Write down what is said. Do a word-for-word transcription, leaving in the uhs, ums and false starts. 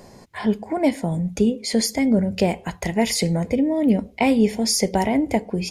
Alcune fonti sostengono che, attraverso il matrimonio, egli fosse parente acquisito.